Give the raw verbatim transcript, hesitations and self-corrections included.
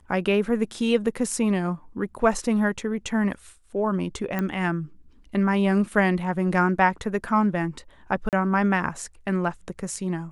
I gave her the key of the casino, requesting her to return it for me to M M, and my young friend having gone back to the convent, I put on my mask and left the casino.